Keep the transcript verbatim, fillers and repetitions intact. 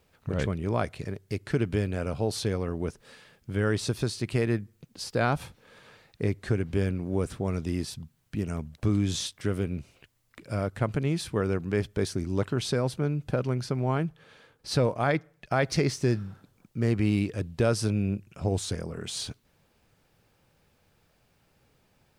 which right. one you like. And it could have been at a wholesaler with very sophisticated staff. It could have been with one of these, you know, booze-driven uh, companies where they're basically liquor salesmen peddling some wine. So I I tasted maybe a dozen wholesalers.